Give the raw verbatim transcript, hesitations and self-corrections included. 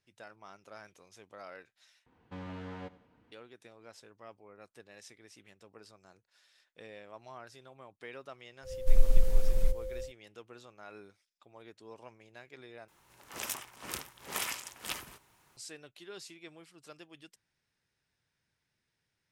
quitar mantras entonces para ver yo lo que tengo que hacer para poder tener ese crecimiento personal. Eh, vamos a ver si no me opero también, así tengo tipo, ese tipo de crecimiento personal como el que tuvo Romina, que le ganó. No sé, no quiero decir que es muy frustrante, pues yo